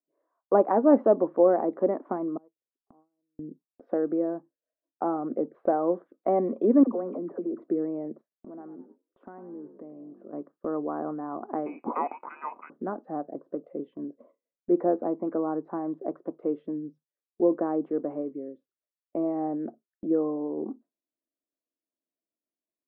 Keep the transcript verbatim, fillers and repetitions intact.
like, as I said before, I couldn't find much on Serbia um, itself. And even going into the experience, when I'm trying new things, like, for a while now, I not to have expectations, because I think a lot of times expectations will guide your behaviors, and you'll